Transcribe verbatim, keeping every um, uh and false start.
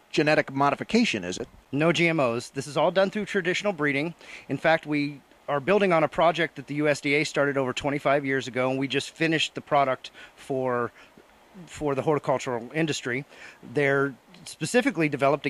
genetic modification, is it? No G M Os. This is all done through traditional breeding. In fact, we are building on a project that the U S D A started over twenty-five years ago, and we just finished the product for for the horticultural industry. They're specifically developed